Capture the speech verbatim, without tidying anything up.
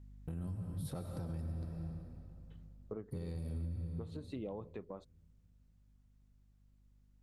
No, exactamente. Porque Eh, no sé si a vos te pasa